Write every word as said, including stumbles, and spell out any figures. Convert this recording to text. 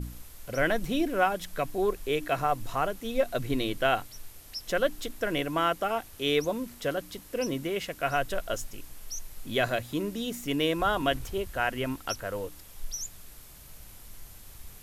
रणधीर् राज् कपूर् एकः भारतीय अभिनेता, चलच्चित्रनिर्माता एवं चलच्चित्रनिदेशकः च अस्ति, यः हिन्दी सिनेमा मध्ये कार्यम् अकरोत्।